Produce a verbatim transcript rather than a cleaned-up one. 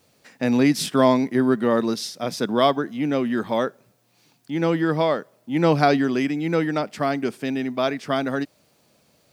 and lead strong irregardless. I said, Robert, you know your heart. You know your heart. You know how you're leading. You know you're not trying to offend anybody, trying to hurt anybody.